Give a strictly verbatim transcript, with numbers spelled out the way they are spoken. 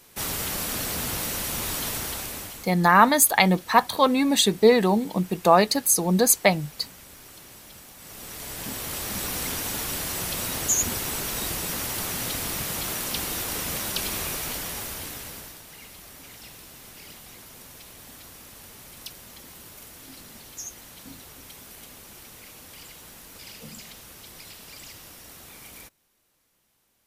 Der Name ist eine patronymische Bildung und bedeutet „Sohn des Bengt“.